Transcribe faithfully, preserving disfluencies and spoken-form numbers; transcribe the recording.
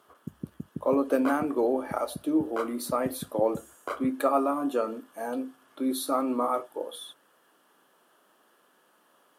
Colotenango has two holy sites called Tuikalajan and Tuisanmarcos.